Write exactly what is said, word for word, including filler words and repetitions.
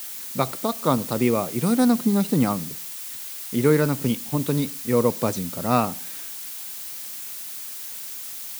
バックパッカーの旅はいろいろな国の人に会うんです。いろいろな国、本当にヨーロッパ人から